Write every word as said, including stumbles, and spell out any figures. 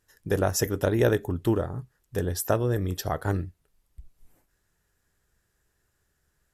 de la Secretaría de Cultura del Estado de Michoacán.